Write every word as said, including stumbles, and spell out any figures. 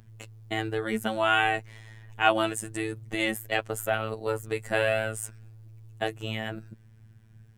And the reason why I wanted to do this episode was because, again,